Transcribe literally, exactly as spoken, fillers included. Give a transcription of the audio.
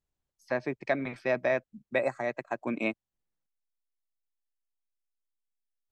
تسافر تكمل فيها باقي باقي حياتك هتكون ايه؟